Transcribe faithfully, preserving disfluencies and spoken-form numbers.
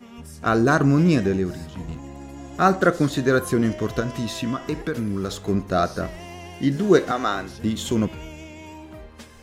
all'armonia delle origini. Altra considerazione importantissima e per nulla scontata: i due amanti sono